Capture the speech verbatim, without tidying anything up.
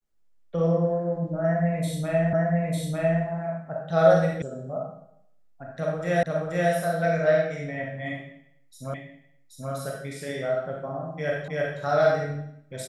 तो मैं इसमें मैं इसमें अट्ठारह दिन करूंगा। अट्ठा मुझे मुझे ऐसा लग रहा है कि मैं अपने स्मरण स्मरण शक्ति से याद कर पाऊँ कि अट्ठारह दिन